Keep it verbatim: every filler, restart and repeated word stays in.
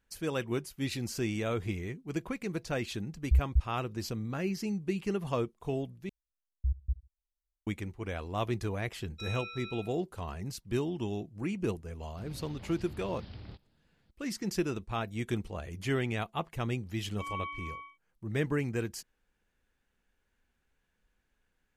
It's Phil Edwards, Vision C E O here, with a quick invitation to become part of this amazing beacon of hope called Vision. We can put our love into action to help people of all kinds build or rebuild their lives on the truth of God. Please consider the part you can play during our upcoming Vision-a-thon appeal, remembering that it's